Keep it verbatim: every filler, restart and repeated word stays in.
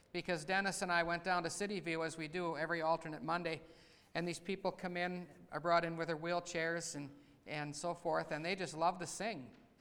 because Dennis and I went down to City View, as we do every alternate Monday, and these people come in, are brought in with their wheelchairs and, and so forth, and they just love to sing.